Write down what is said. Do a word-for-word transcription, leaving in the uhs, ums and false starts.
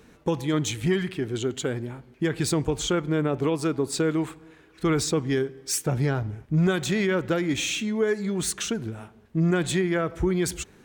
podjąć wielkie wyrzeczenia, jakie są potrzebne na drodze do celów, które sobie stawiamy. Nadzieja daje siłę i uskrzydla. Nadzieja płynie z